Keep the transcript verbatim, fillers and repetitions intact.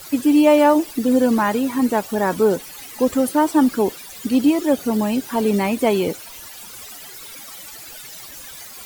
नाइजेरियायाव धोरोमारि हान्जाफोराबो गथ'सा सानखौ गिदिर रोखोमै फालिनाय जायो।